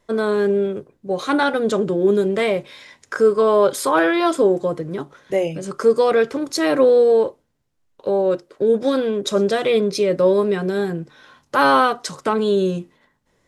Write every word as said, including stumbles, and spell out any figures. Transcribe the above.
저는 뭐 한아름 정도 오는데 그거 썰려서 오거든요. 네. 그래서 그거를 통째로 어 오븐 전자레인지에 넣으면은 딱 적당히